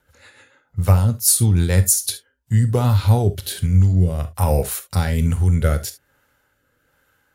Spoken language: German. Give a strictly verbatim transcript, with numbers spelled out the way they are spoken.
war zuletzt überhaupt nur auf hundert.